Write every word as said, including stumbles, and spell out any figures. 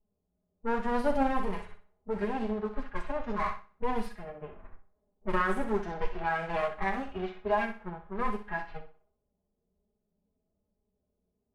Burcunuza dikkat edin. Bugün yirmi dokuz Kasım Cuma, Venüs günündeyiz. Terazi burcunda ilerleyen erkek ilişkiler konusuna dikkat edin.